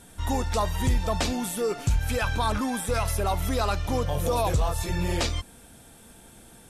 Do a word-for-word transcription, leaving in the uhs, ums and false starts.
Côte la vie d'un bouseux, fier pas un loser, c'est la vie à la côte d'or. Enfance déraciné.